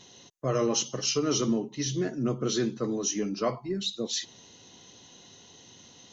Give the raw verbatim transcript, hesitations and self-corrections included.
Però les persones amb autisme no presenten lesions òbvies del sistema nerviós.